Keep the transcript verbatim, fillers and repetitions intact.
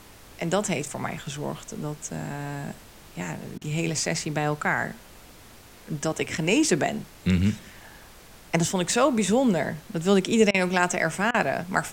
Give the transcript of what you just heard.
En dat heeft voor mij gezorgd dat uh, ja, die hele sessie bij elkaar, dat ik genezen ben. Mm-hmm. En dat vond ik zo bijzonder. Dat wilde ik iedereen ook laten ervaren. Maar